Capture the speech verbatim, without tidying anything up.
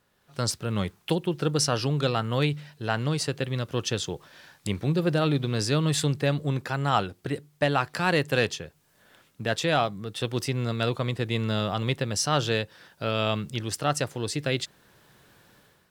înspre noi. Totul trebuie să ajungă la noi, la noi se termină procesul. Din punct de vedere al lui Dumnezeu, noi suntem un canal pe la care trece. De aceea, cel puțin mi-aduc aminte din anumite mesaje, uh, ilustrația folosită aici